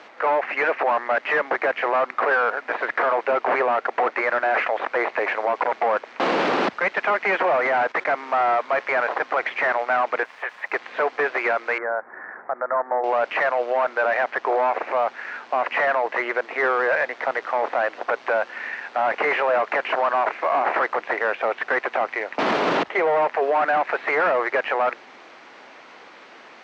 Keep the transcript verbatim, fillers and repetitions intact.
Golf Uniform, uh, Jim, we got you loud and clear. This is Colonel Doug Wheelock aboard the International Space Station. Welcome aboard. Great to talk to you as well. Yeah, I think I'm uh, might be on a simplex channel now, but it's, it's gets so busy on the uh, on the normal uh, channel one that I have to go off uh, off channel to even hear uh, any kind of call signs. But uh, uh, occasionally I'll catch one off off frequency here, so it's great to talk to you. Kilo Alpha One Alpha Sierra, we got you loud.